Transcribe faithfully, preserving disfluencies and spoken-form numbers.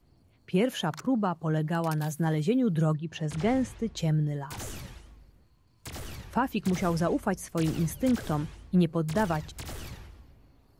Pierwsza próba polegała na znalezieniu drogi przez gęsty, ciemny las. Fafik musiał zaufać swoim instynktom i nie poddawać